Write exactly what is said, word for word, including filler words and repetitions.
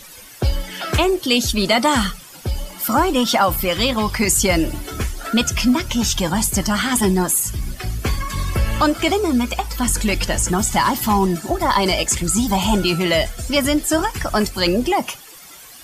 Endlich wieder da. Freu dich auf Ferrero-Küsschen mit knackig gerösteter Haselnuss. Und gewinne mit etwas Glück das neueste iPhone oder eine exklusive Handyhülle. Wir sind zurück und bringen Glück.